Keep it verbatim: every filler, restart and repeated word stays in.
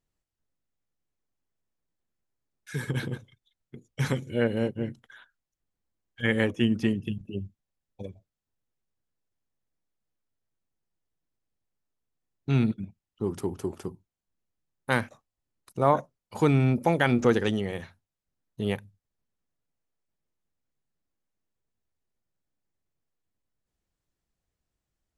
เออเออเออเออเออจริงจริงจริงจริงเอออืมถูกถูกถูกถูกอ่ะแล้วคุณป้องกันตัวจากลิงยังไงอะอย่างเงี้ย